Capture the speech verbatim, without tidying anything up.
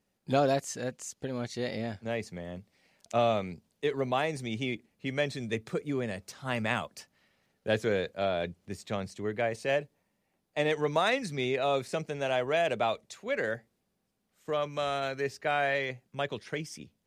No, that's that's pretty much it, yeah. Nice, man. Um, it reminds me, he, he mentioned they put you in a timeout. That's what uh, this Jon Stewart guy said. And it reminds me of something that I read about Twitter from uh, this guy, Michael Tracy.